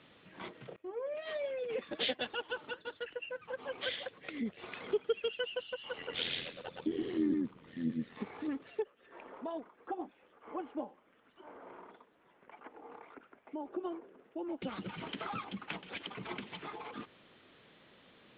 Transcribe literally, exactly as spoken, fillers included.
Mo, come on. Once more. Mo, come on. One more time.